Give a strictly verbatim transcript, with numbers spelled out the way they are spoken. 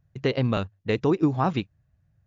tê em để tối ưu hóa việc